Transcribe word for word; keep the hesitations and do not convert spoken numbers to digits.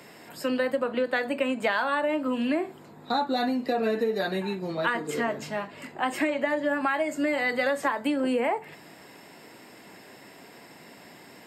सुन रहे थे बबली बता रहे थे कहीं जा आ रहे हैं घूमने। हाँ प्लानिंग कर रहे थे जाने की, घुमाए। अच्छा अच्छा अच्छा। इधर जो हमारे इसमें जरा शादी हुई है